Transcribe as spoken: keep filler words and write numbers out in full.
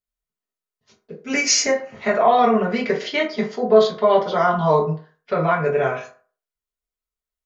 De polysje hat ôfrûne wike fjirtjin fûtbalsupporters oanholden foar wangedrach.